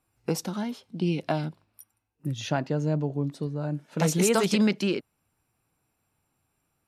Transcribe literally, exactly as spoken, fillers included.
Österreich? Die, äh, die scheint ja sehr berühmt zu sein. Vielleicht das ist doch die, die mit die